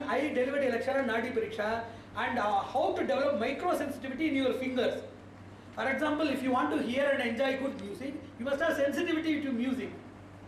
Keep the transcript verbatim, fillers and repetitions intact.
I delivered a lecture on Nadi Pariksha and uh, how to develop micro sensitivity in your fingers. For example, if you want to hear and enjoy good music, you must have sensitivity to music.